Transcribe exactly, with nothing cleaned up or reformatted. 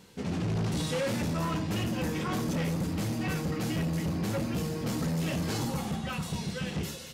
There is on this accounting. Never forget me. The people forget what you got already.